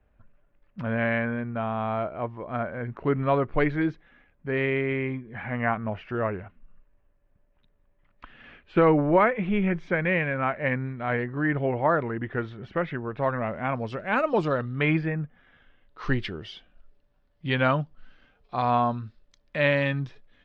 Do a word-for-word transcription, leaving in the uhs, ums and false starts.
and then uh, of uh, including other places, they hang out in Australia. So what he had sent in, and I and I agreed wholeheartedly, because especially we're talking about animals. Animals are amazing creatures, you know, um, and